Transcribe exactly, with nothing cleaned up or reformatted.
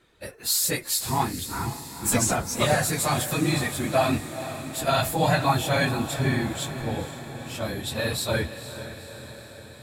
Six times now. Six done, times? Yeah, okay. six times for music. So we've done uh, four headline shows and two support shows here. So